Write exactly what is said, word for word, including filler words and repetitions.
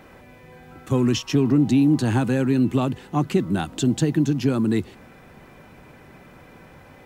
Polish children deemed to have Aryan blood are kidnapped and taken to Germany.